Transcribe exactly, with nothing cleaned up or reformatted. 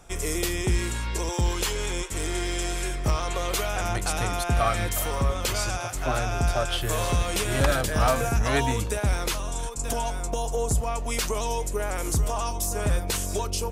Oh yeah, I'm a ride. Mixtape's done, bro. This is the final touches. Yeah, bro, ready. Pop bottles while we roll grams. Pop said, watch your